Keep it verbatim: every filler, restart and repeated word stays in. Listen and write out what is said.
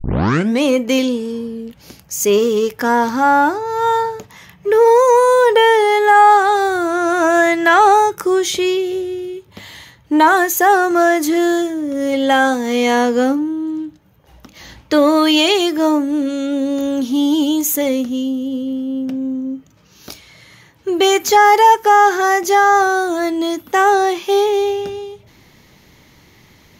मैं दिल से कहा ढूंढ लाना खुशी, ना समझ लाया गम, तो ये गम ही सही। बेचारा कहाँ जानता है